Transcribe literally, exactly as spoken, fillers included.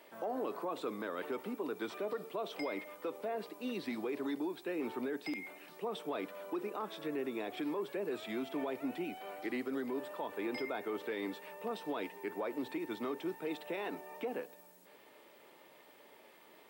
All across America, people have discovered Plus White, the fast, easy way to remove stains from their teeth. Plus White, with the oxygenating action most dentists use to whiten teeth. It even removes coffee and tobacco stains. Plus White, it whitens teeth as no toothpaste can. Get it.